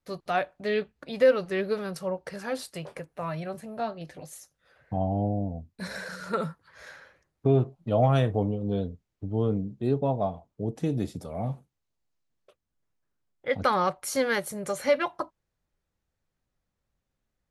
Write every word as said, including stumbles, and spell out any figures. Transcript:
또 날, 늙, 이대로 늙으면 저렇게 살 수도 있겠다. 이런 생각이 들었어. 어, 그 영화에 보면은 그분 일과가 어떻게 되시더라? 아, 일단 아침에 진짜 새벽